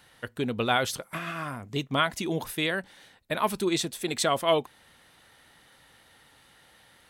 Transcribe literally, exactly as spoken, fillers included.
kunnen beluisteren. Ah, dit maakt hij ongeveer. En af en toe is het, vind ik zelf ook,